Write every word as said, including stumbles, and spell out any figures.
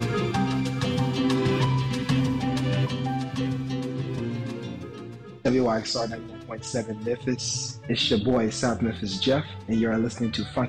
W Y X R ninety-one point seven Memphis. It's your boy South Memphis Jeff, and you're listening to Funk